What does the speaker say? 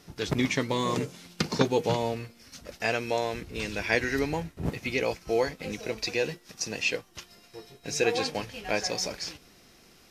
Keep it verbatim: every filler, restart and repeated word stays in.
There's neutron bomb, cobalt bomb, atom bomb, and the hydrogen bomb. If you get all four and you put them together, it's a nice show. Instead of just one by itself sucks.